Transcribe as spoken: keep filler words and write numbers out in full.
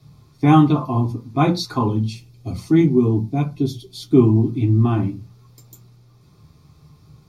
Founder of Bates College, a free-will Baptist school in Maine.